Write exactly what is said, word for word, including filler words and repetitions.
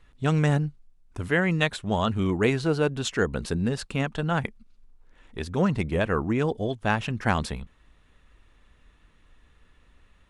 Young men, the very next one who raises a disturbance in this camp tonight is going to get a real old-fashioned trouncing.